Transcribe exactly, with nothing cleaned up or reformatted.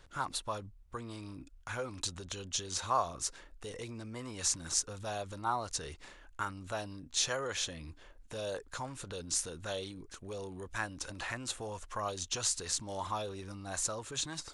perhaps by bringing home to the judge's heart the ignominiousness of their venality, and then cherishing the confidence that they will repent and henceforth prize justice more highly than their selfishness.